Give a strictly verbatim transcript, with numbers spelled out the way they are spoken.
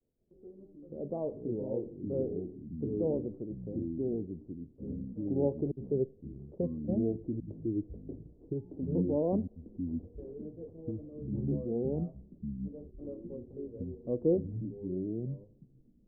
About too old, but the doors are pretty thin. The doors are pretty thin. Walking into the kitchen. Walking into the kitchen. Football on. Football on. Okay.